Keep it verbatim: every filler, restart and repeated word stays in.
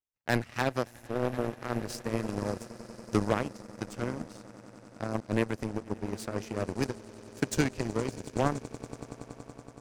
and have a formal understanding of the rate, the terms, um, and everything that will be associated with it, for two key reasons. One,